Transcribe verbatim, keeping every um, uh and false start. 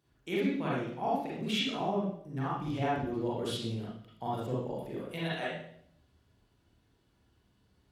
everybody, all we should all not be happy with what we're seeing on the football field. And I,